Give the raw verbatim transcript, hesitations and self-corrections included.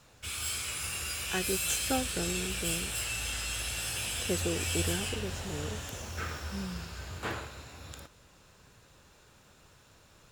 아직 추석 연휴인데 계속 일을 하고 계시네요. 음.